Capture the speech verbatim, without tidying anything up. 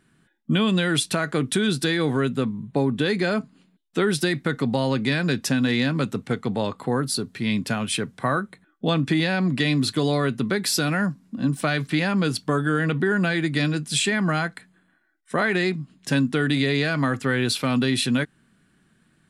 Noon, there's Taco Tuesday over at the Bodega. Thursday, pickleball again at ten a.m. at the pickleball courts at Peaine Township Park. one p.m., games galore at the Big Center. And five p.m., it's burger and a beer night again at the Shamrock. Friday, ten thirty a.m., Arthritis Foundation